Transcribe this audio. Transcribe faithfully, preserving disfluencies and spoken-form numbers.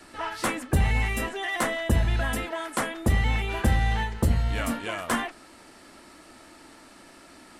She's blazing, everybody wants her name. Yeah, yeah.